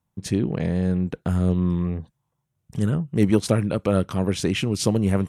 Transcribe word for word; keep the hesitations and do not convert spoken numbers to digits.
to, and um, you know, maybe you'll start up a conversation with someone you haven't